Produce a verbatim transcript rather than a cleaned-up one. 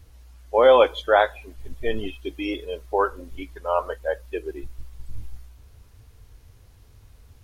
Oil extraction continues to be an important economic activity.